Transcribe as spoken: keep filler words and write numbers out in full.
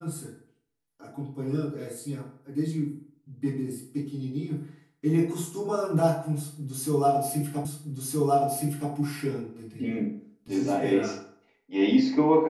acompanhando, assim, desde bebê pequenininho, ele costuma andar com, do seu lado sem ficar, do seu lado sem ficar puxando, entendeu? Sim, exatamente. E é isso que eu